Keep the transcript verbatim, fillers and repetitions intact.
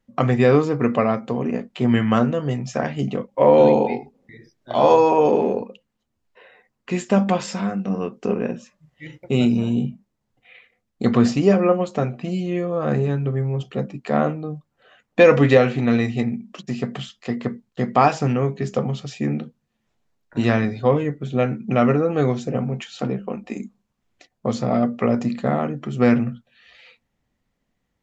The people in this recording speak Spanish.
A mediados de preparatoria, que me manda mensaje y yo, No oh, inventes. Ajá. oh, ¿qué está pasando, doctor? Y así. ¿Qué está pasando? Y, y pues sí, hablamos tantillo, ahí anduvimos platicando, pero pues ya al final le dije, pues dije, pues, ¿qué, qué, qué pasa, no? ¿Qué estamos haciendo? Y ya le Ajá. dije, oye, pues la, la verdad me gustaría mucho salir contigo, o sea, platicar y pues vernos.